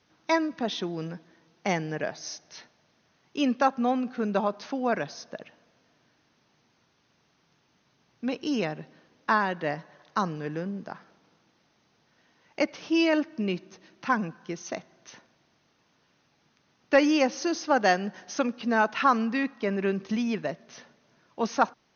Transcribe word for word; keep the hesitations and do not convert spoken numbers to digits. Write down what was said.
En person, en röst. Inte att någon kunde ha två röster. Med er är det annorlunda. Ett helt nytt tankesätt. Där Jesus var den som knöt handduken runt livet och satte